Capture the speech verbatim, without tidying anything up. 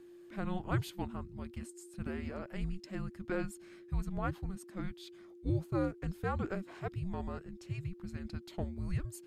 panel. I'm Siobhan Hunt. My guests today are Amy Taylor-Kabbaz, who is a mindfulness coach, author and founder of Happy Mama, and T V presenter Tom Williams.